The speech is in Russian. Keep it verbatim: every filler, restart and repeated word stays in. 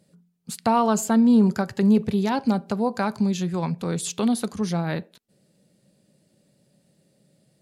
стало самим как-то неприятно от того, как мы живем, то есть что нас окружает.